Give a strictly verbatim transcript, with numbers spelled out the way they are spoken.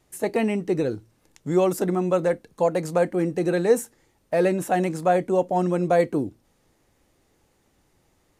second integral. We also remember that cot x by two integral is ln sin x by two upon one by two.